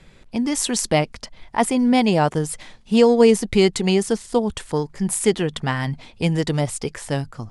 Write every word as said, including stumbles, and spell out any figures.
In this respect, as in many others, he always appeared to me as a thoughtful, considerate man in the domestic circle.